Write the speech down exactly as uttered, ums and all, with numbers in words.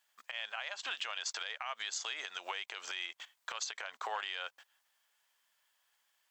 And I asked her to join us today, obviously, in the wake of the Costa Concordia